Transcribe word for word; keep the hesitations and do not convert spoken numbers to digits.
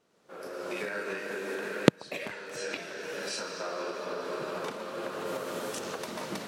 di grande speranza e salvato.